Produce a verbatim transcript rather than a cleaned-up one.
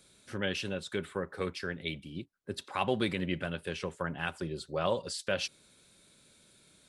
information that's good for a coach or an A D. That's probably going to be beneficial for an athlete as well, especially